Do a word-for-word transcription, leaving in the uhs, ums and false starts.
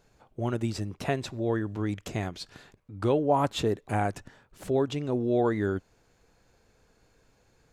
one of these intense warrior breed camps. Go watch it at Forging a Warrior.